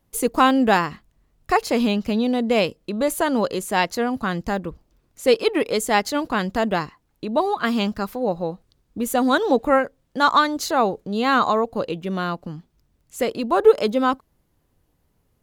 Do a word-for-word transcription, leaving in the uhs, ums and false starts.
Si kwan do a, ka kyerɛ hɛnkanyi no dɛ ibesiane wɔ Esiakyere nkwanta do. Sɛ idur Esiakyere nkwanta do a, ibohu ahenkafo wɔ hɔ. Bisa hɔn mu kor na ɔnkyerɛw nea a ɔrekɔ adwuma ako. Sɛ ibodu adwuma